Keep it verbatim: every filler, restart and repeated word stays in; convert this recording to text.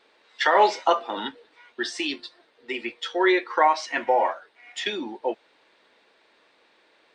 Charles Upham received the Victoria Cross and Bar, two awards.